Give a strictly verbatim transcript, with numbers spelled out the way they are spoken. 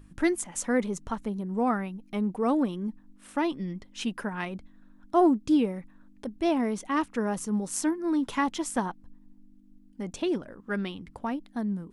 Princess heard his puffing and roaring, and growing frightened, she cried, "Oh dear, the bear is after us and will certainly catch us up." The tailor remained quite unmoved.